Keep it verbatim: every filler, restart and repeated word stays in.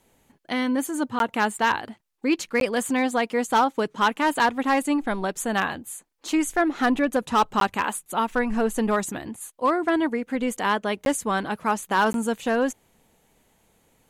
And this is a podcast ad. Reach great listeners like yourself with podcast advertising from Libsyn Ads. Choose from hundreds of top podcasts offering host endorsements, or run a reproduced ad like this one across thousands of shows